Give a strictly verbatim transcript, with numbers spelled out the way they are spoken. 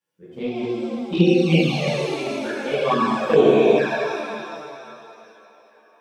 The king, he came,